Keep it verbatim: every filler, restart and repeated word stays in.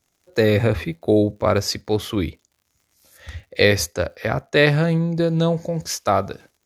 terra ficou para se possuir. Esta é a terra ainda não conquistada.